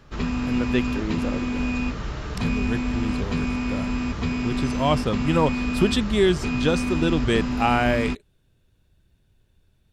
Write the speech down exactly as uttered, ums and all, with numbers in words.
And the victory is already done. And the victory is already done, which is awesome. You know, switching gears just a little bit, I